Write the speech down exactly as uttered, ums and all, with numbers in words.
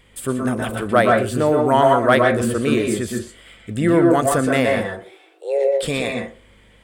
for not left or right. There's no wrong or right with this for me. It's just, if you were once a man, you can't